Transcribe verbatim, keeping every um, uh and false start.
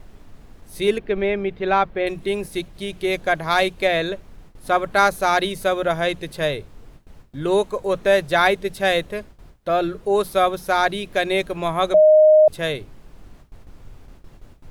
सिल्कमे Mithila painting सिक्कीके कढ़ाइ कयल सभटा साड़ीसभ रहैत छै। लोक ओतय जाइत छथि तऽ ओसभ साड़ी कनेक महग छै।